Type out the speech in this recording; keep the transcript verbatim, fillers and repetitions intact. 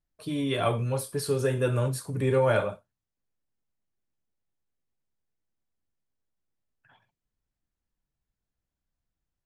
que algumas pessoas ainda não descobriram ela.